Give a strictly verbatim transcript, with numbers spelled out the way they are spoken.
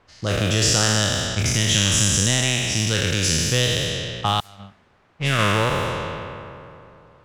Like he just signed that extension with Cincinnati. Seems like a decent fit. Uh, in a role.